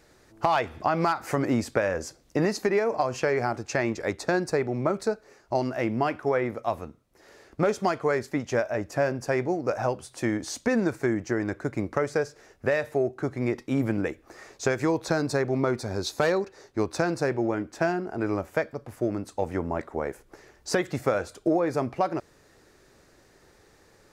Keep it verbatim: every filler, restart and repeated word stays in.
Hi, I'm Matt from eSpares. In this video, I'll show you how to change a turntable motor on a microwave oven. Most microwaves feature a turntable that helps to spin the food during the cooking process, therefore cooking it evenly. So if your turntable motor has failed, your turntable won't turn and it'll affect the performance of your microwave. Safety first, always unplug an